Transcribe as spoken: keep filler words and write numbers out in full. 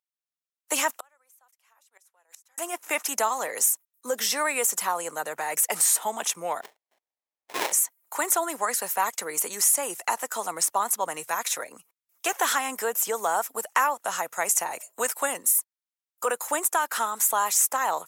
They have buttery soft cashmere sweaters starting at fifty dollars, luxurious Italian leather bags, and so much more. Quince only works with factories that use safe, ethical, and responsible manufacturing. Get the high-end goods you'll love without the high price tag with Quince. Go to quince.com slash style